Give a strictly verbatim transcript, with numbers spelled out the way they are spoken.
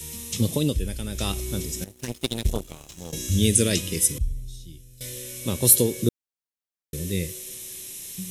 まあ、こういうのってなかなかなんていうんですかね、短期的な効果も見えづらいケースもありますし、まあコストので